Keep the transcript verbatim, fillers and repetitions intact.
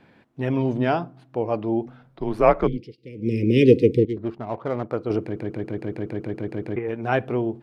Nemluvňa z pohľadu toho základu, čo štát má mať, a to je protizdušná ochrana, pretože pri, pri, pri, pri, pri, pri, pri, pri, pri, pri, pri, je najprv